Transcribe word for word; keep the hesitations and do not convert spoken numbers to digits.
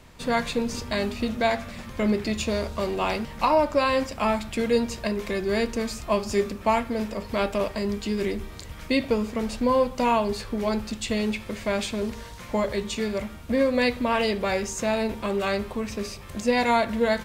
Reactions and feedback from a teacher online. Our clients are students and graduates of the Department of Metal and Jewelry. People from small towns who want to change profession for a jeweler. We will make money by selling online courses. There are direct